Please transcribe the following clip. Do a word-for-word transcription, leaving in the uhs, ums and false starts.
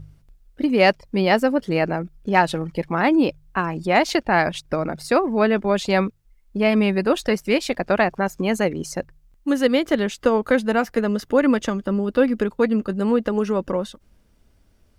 Привет, меня зовут Лена. Я живу в Германии, а я считаю, что на все воля Божья. Я имею в виду, что есть вещи, которые от нас не зависят. Мы заметили, что каждый раз, когда мы спорим о чем-то, мы в итоге приходим к одному и тому же вопросу.